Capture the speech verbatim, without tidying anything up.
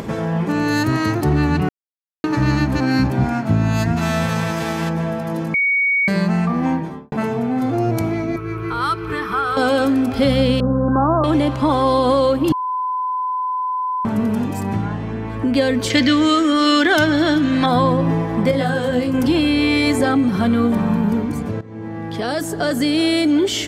ابرهم پیمان پاییز گرچه دورم ما دلانگیزم هنوز کس از این